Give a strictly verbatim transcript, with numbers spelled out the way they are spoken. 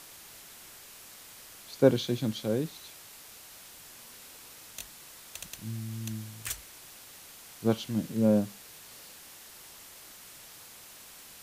cztery sześćdziesiąt sześć. Hmm. Zobaczmy ile